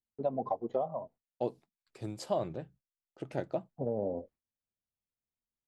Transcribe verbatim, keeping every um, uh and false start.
근데 한번 가보자. 어, 괜찮은데? 그렇게 할까? 어,